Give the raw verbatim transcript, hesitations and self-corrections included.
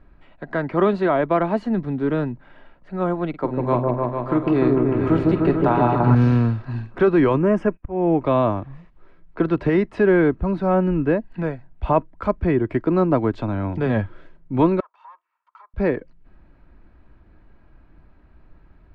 약간 결혼식 알바를 하시는 분들은 생각을 해보니까 뭔가 그렇게 그럴 수도 있겠다. 음. 그래도 연애세포가 그래도 데이트를 평소에 하는데 네. 밥 카페 이렇게 끝난다고 했잖아요. 네. 뭔가 밥 카페